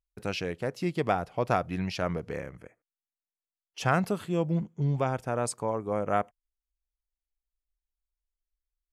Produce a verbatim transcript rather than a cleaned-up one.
تا شرکتیه که بعدها تبدیل میشن به بی ام و. چند تا خیابون اونورتر از کارگاه ربط